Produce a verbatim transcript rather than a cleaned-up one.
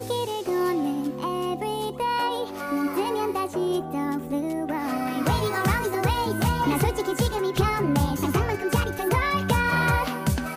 길을 걷는 everyday 눈 뜨면 다시 또 flew away Waiting around is a waste 나 솔직히 지금이 편해 상상만큼 짜릿한 걸까